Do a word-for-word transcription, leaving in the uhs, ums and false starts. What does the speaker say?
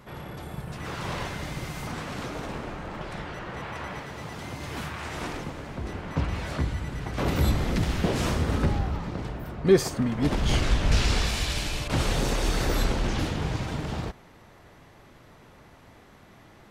Missed me, bitch.